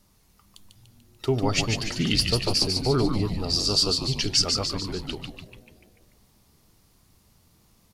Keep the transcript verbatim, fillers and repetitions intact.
Tu właśnie tkwi istota symbolu i jedna z zasadniczych zagadek bytu.